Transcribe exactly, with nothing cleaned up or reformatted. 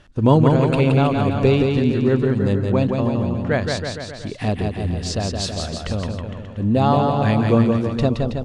The moment I came out, I bathed in the river and then went home and dressed, he added in a satisfied tone. And now I am going to the temple.